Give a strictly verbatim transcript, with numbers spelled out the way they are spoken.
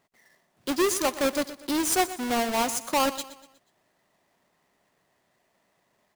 It is located east of Nova Scotia.